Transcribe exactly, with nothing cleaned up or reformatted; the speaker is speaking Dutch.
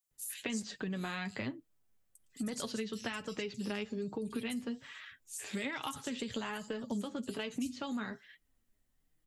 fans kunnen maken. Met als resultaat dat deze bedrijven hun concurrenten ver achter zich laten, omdat het bedrijf niet zomaar